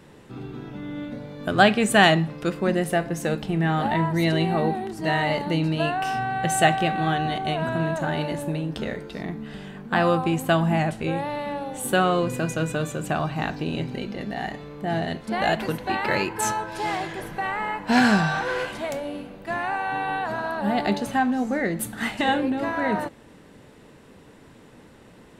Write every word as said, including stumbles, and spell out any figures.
But like I said, before this episode came out, I really hope that they make a second one and Clementine is the main character. I would be so happy. So, so, so, so, so, so happy if they did that. That, that would be great. I, I just have no words. I have no words.